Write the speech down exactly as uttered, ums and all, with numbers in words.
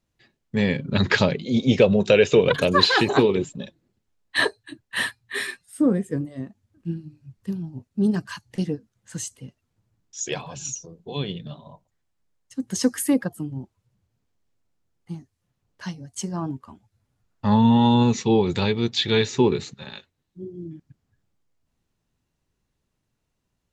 ねえ、なんか、い胃がもたれそうな感じしそうですね。そうですよね。うん。でも、みんな飼ってる。そして、いや、だから、すごいな。ちょっと食生活もね、タイは違うのかも。ああ、そう、だいぶ違いそうですね。うん。